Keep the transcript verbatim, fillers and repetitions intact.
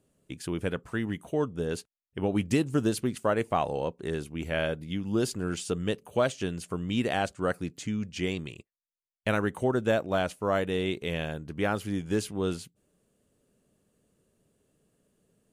week. So we've had to pre-record this. And what we did for this week's Friday follow-up is we had you listeners submit questions for me to ask directly to Jamie. And I recorded that last Friday, and to be honest with you, this was